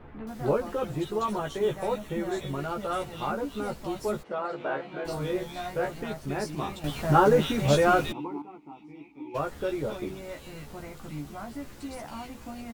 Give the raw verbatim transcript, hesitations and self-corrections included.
World cup જીતવા માટે hot favourite મનાતા ભારતના સુપરસ્ટાર બેટ્સમેનોએ પ્રેક્ટિસ મેચમાં નાલેશી ભર્યા ધમણકા સાથે શરૂઆત કરી હતી.